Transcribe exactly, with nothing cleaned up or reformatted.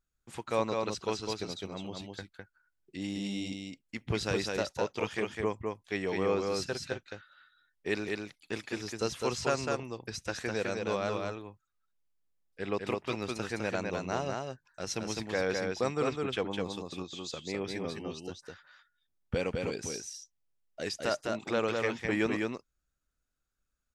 enfocado en otras cosas que no son la música. Y, y pues, y ahí, pues está ahí está otro ejemplo, ejemplo que yo, que veo, veo desde cerca. cerca. El, el, el que el se que está esforzando, esforzando está, está generando, generando algo. algo. El otro, el otro pues no está, está generando, generando nada. nada. Hace, Hace música de vez en cuando, lo escuchamos nosotros, nosotros sus amigos, amigos y nos, y nos gusta. gusta. Pero, Pero pues, pues ahí está, ahí está un claro, claro ejemplo. ejemplo. Yo no, yo no,